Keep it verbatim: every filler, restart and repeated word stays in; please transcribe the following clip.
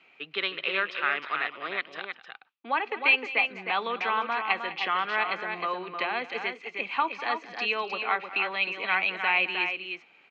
getting airtime on Atlanta. One of the things that melodrama as a genre, as a mode does, is it, it helps us deal with our feelings and our anxieties